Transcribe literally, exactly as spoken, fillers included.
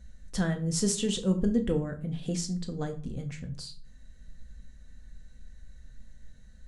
time, the sisters opened the door and hastened to light the entrance.